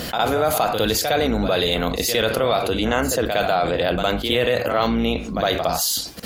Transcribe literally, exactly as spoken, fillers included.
Aveva fatto le scale in un baleno e si era trovato dinanzi al cadavere al banchiere Romney Bypass.